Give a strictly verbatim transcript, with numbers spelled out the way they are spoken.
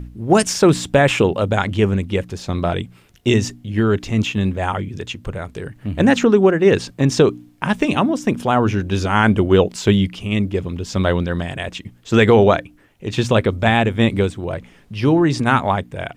What's so special about giving a gift to somebody is your attention and value that you put out there. Mm-hmm. And that's really what it is. And so I think I almost think flowers are designed to wilt so you can give them to somebody when they're mad at you. So they go away. It's just like a bad event goes away. Jewelry's not like that.